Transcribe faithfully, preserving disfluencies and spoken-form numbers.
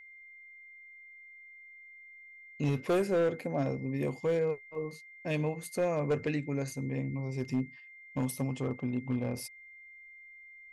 Y puedes saber qué más, videojuegos. A mí me gusta ver películas también, no sé si a ti me gusta mucho ver películas.